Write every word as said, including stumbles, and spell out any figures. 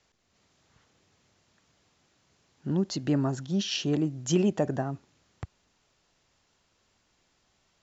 ну тебе мозги щели дели тогда